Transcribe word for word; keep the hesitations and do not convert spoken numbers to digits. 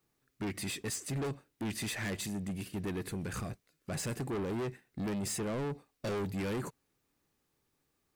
بریتیش استیل و بریتیش هر چیز دیگه که دلتون بخواد. وسط گلای لونیسرا و آودیای